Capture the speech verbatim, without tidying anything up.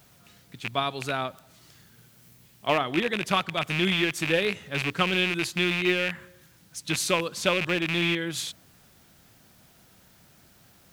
Get your Bibles out. All right, we are going to talk about the new year today. As we're coming into this new year, let's just celebrated New Year's.